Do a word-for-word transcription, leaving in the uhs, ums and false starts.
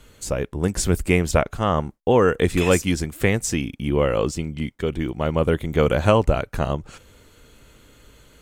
site, link smith games dot com, or if you yes. like using fancy U R Ls, you can go to my mother can go to hell dot com.